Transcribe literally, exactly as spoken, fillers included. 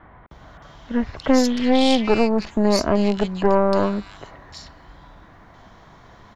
Расскажи грустный анекдот.